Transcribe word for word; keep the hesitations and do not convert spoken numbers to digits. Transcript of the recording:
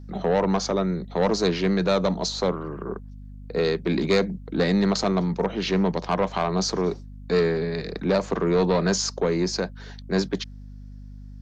الحوار مثلا حوار زي الجيم ده ده مأثر آه، بالإيجاب، لأني مثلا لما بروح الجيم بتعرف على ناس ر- آه، ليها في الرياضة، ناس كويسة، ناس